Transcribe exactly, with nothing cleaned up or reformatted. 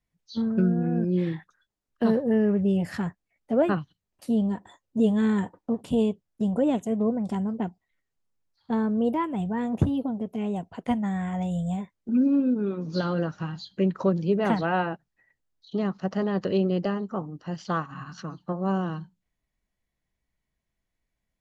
อือืมมเออค่ะเออดีค่ะแต่ว่าค่ะหญิงอ่ะหญิงอ่ะโอเคหญิงก็อยากจะรู้เหมือนกันว่าแบบเอ่อมีด้านไหนบ้างที่คุณกระแตอยากพัฒนาอะไรอย่างเงี้ยอืมเราเหรอคะเป็นคนที่แบบว่าค่ะอยากพัฒนาตัวเองในด้านของภาษาค่ะเพราะว่า